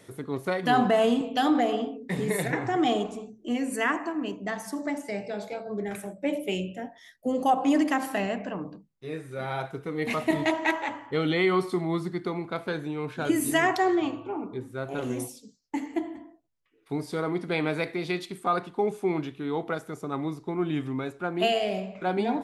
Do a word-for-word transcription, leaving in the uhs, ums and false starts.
Você consegue? Também, também, exatamente, exatamente, dá super certo. Eu acho que é a combinação perfeita. Com um copinho de café, pronto. Exato, eu também faço isso. Eu leio, ouço música e tomo um cafezinho, um chazinho. Exatamente, pronto. É Exatamente. isso. Funciona muito bem, mas é que tem gente que fala que confunde, que ou presta atenção na música ou no livro, mas pra mim, É, para mim não